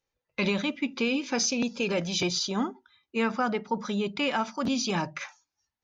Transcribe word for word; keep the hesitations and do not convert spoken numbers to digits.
Elle est réputée faciliter la digestion et avoir des propriétés aphrodisiaques.